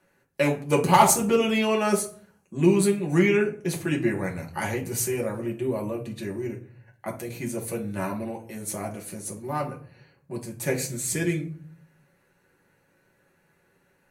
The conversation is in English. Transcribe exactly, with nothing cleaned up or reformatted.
And the possibility on us losing Reader is pretty big right now. I hate to say it. I really do. I love D J Reader. I think he's a phenomenal inside defensive lineman. With the Texans sitting